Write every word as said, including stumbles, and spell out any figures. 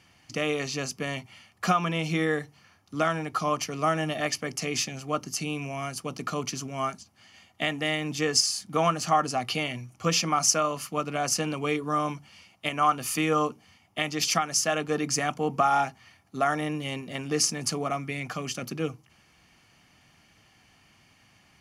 Day has just been coming in here, learning the culture, learning the expectations, what the team wants, what the coaches want, and then just going as hard as I can, pushing myself, whether that's in the weight room and on the field, and just trying to set a good example by learning and, and listening to what I'm being coached up to do.